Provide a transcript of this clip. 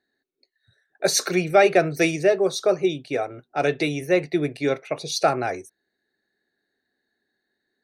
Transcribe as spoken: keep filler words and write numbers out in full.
Ysgrifai gan ddeuddeg o ysgolheigion ar y deuddeg diwygiwr Protestannaidd.